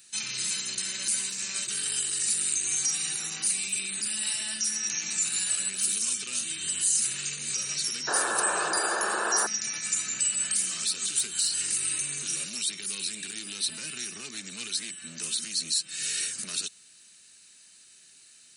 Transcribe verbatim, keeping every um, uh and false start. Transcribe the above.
Barry, Robin i Morris Gibb, dels Bee Gees.